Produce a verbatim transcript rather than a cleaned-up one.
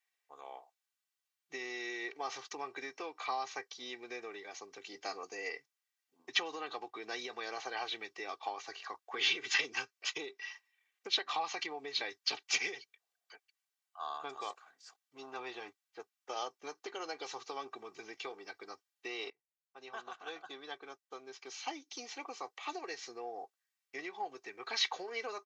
で、まあ、ソフトバンクでいうと川崎宗則がその時いたので、ちょうどなんか僕内野もやらされ始めて、あ、川崎かっこいいみたいになって、そしたら川崎もメジャー行っちゃってあ、なんかみんなメジャー行っちゃったってなってから、なんかソフトバンクも全然興味なくなって、まあ、日本のプロ野球見なくなったんですけど、最近それこそパドレスのユニフォームって昔紺色だっ